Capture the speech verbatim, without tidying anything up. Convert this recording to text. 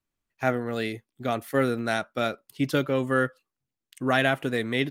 haven't really gone further than that. But he took over right after they made